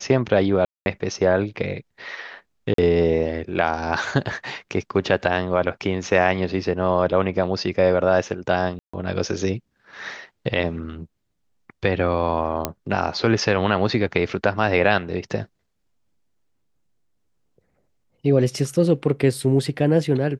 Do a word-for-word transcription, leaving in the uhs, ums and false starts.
Siempre hay un especial que eh, la que escucha tango a los quince años y dice, no, la única música de verdad es el tango, una cosa así. Em, pero nada, suele ser una música que disfrutas más de grande, ¿viste? Igual es chistoso porque es su música nacional,